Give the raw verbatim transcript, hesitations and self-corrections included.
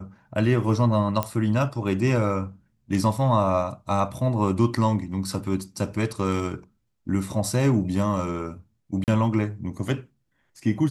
aller rejoindre un orphelinat pour aider euh, les enfants à, à apprendre d'autres langues. Donc ça peut, ça peut être euh, le français ou bien, euh, ou bien l'anglais. Donc en fait, ce qui est cool,